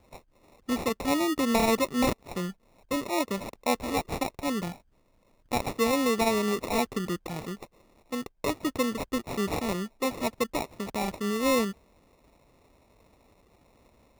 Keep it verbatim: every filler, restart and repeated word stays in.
Mister Cannon be married at Metson in August or perhaps September. That's the only way in which I can be present, and if we can bespeak some fun, we'll have the breakfast there from the ruin.